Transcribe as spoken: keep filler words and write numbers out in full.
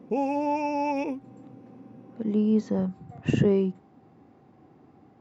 лиза шей